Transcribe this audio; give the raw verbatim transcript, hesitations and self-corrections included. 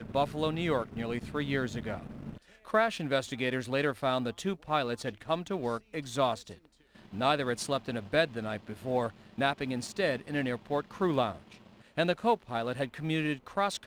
in Buffalo, New York, nearly three years ago. Crash investigators later found the two pilots had come to work exhausted. Neither had slept in a bed the night before, napping instead in an airport crew lounge. And the co-pilot had commuted cross